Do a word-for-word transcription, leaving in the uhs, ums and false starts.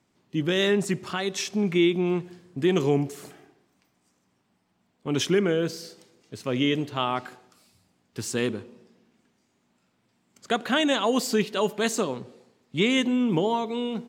Die Wellen, sie peitschten gegen den Rumpf. Und das Schlimme ist, es war jeden Tag dasselbe. Es gab keine Aussicht auf Besserung. Jeden Morgen